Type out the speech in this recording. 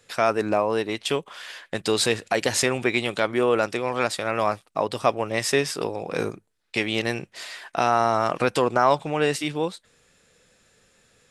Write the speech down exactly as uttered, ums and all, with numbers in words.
del lado derecho, entonces hay que hacer un pequeño cambio volante con relación a los a- autos japoneses o eh, que vienen ah, retornados, como le decís vos.